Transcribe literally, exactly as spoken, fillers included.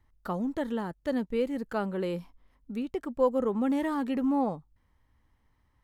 கவுன்டர்ல அத்தன பேர் இருக்காங்களே, வீட்டுக்கு போக ரொம்ப நேரம் ஆகிடுமோ?